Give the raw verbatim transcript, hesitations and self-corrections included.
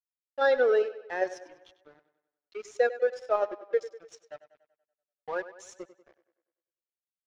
Finally, as usual, December saw the Christmas family once again.